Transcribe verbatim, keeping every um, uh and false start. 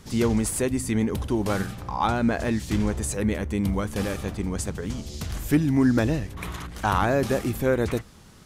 في يوم السادس من أكتوبر عام ألف وتسعمائة وثلاثة وسبعين. فيلم الملاك أعاد إثارة